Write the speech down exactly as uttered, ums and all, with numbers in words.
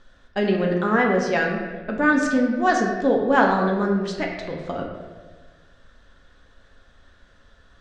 Only when I was young, a brown skin wasn't thought well on among respectable folk.